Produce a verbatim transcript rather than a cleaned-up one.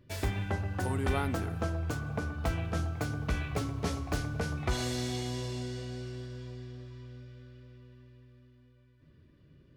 Oleander.